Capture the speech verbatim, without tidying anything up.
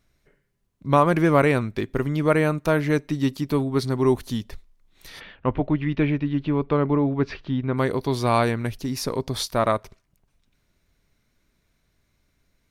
Máme dvě varianty. První varianta, že ty děti to vůbec nebudou chtít. No pokud víte, že ty děti o to nebudou vůbec chtít, nemají o to zájem, nechtějí se o to starat,